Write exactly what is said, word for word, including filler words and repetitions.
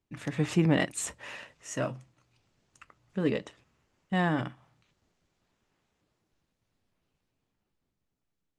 for fifteen minutes. So really good. Yeah.